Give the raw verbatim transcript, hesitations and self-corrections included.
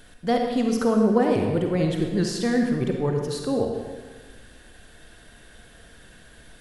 That he was going away and would arrange with Miss Stern for me to board at the school.